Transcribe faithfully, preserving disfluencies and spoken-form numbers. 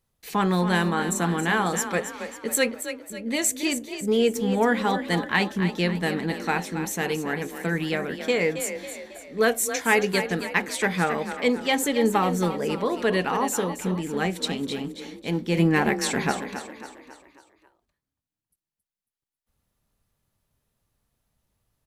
funnel them on someone else. But it's like, this kid needs more help than I can give them in a classroom setting where I have thirty other kids. Let's try to get them extra help. And yes, it involves a label, but it also can be life-changing in getting that extra help.